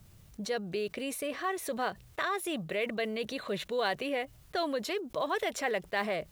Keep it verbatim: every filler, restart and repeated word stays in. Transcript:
जब बेकरी से हर सुबह ताज़ी ब्रेड बनने की खुशबू आती है तो मुझे बहुत अच्छा लगता है।